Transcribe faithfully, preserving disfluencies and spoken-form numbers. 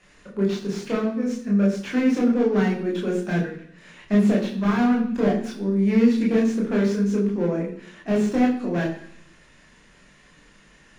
which the strongest and most treasonable language was uttered, and such violent threats were used against the persons employed as stamp collectors